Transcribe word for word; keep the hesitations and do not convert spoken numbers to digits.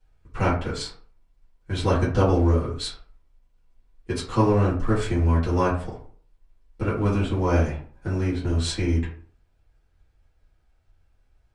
Practice is like a double rose. Its color and perfume are delightful, but it withers away and leaves no seed.